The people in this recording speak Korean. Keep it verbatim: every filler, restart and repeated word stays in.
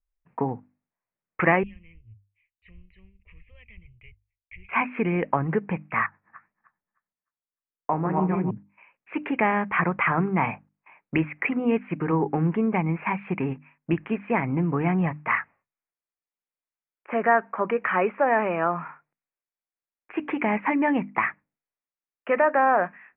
고 브라이언은 종종 고소하다는 듯 그 사실을 언급했다. 어머니는 시키가 바로 다음 날 미스 퀸이의 집으로 옮긴다는 사실이 믿기지 않는 모양이었다. 제가 거기 가 있어야 해요. 시키가 설명했다. 게다가